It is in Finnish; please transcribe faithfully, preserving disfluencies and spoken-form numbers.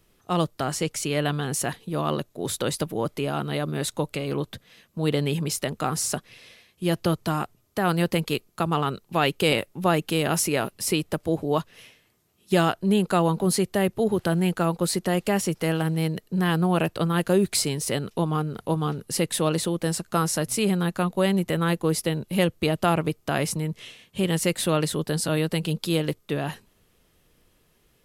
aloittaa seksielämänsä jo alle kuusitoistavuotiaana ja myös kokeilut muiden ihmisten kanssa. Ja tota, tämä on jotenkin kamalan vaikea, vaikea asia siitä puhua. Ja niin kauan kun sitä ei puhuta, niin kauan kun sitä ei käsitellä, niin nämä nuoret on aika yksin sen oman, oman seksuaalisuutensa kanssa. Et siihen aikaan, kun eniten aikuisten helppiä tarvittaisiin, niin heidän seksuaalisuutensa on jotenkin kiellettyä